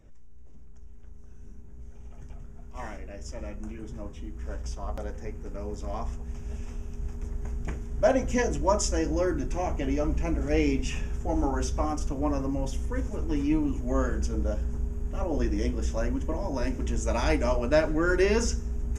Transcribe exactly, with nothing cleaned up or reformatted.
Alright, I said I'd use no cheap tricks, so I'm going to take the nose off. Many kids, once they learn to talk at a young, tender age, form a response to one of the most frequently used words in the, not only the English language, but all languages that I know, and that word is